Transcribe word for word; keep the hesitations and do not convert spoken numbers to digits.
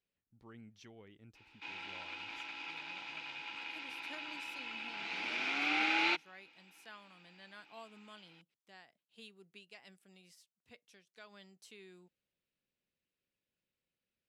bring joy into people's lives. I can just totally see him, right, and selling them, and then all the money that he would be getting from these pictures going to